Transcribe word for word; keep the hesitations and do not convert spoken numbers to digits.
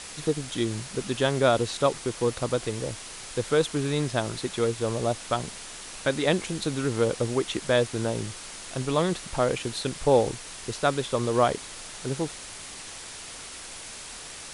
fifth of June that the jangada stopped before Tabatinga, the first Brazilian town situated on the left bank, at the entrance of the river of which it bears the name, and belonging to the parish of Saint Paul, established on the right, a little